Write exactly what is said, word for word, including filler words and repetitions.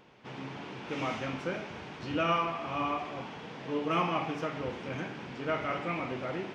के माध्यम से जिला प्रोग्राम ऑफिसर जो होते हैं, जिला कार्यक्रम अधिकारी